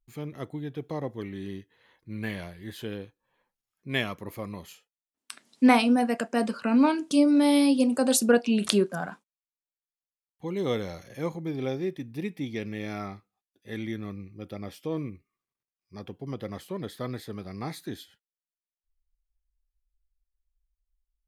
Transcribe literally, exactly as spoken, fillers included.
Φαν, ακούγεται πάρα πολύ νέα. Είσαι νέα προφανώς. Ναι, είμαι δεκαπέντε χρονών και είμαι γενικότερα στην πρώτη ηλικίου τώρα. Πολύ ωραία. Έχουμε δηλαδή την τρίτη γενναία Ελλήνων μεταναστών. Να το πω μεταναστών, αισθάνεσαι μετανάστης?